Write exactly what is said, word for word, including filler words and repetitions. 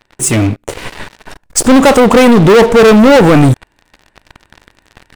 спонукати Україну до перемовин.